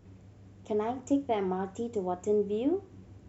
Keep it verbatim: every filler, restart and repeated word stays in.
can I take the M R T to Watten View